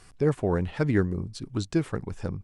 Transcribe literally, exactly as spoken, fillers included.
Therefore, in heavier moods, it was different with him.